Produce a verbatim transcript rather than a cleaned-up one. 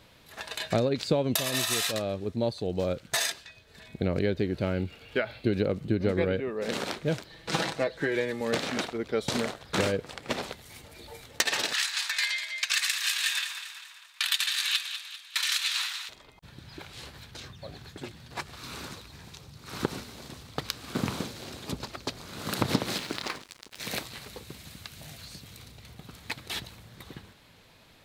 I like solving problems with uh, with muscle, but you know, you gotta take your time. Yeah. Do a job. Do a job right. Do it right. Yeah. Not create any more issues for the customer. Right. One, two.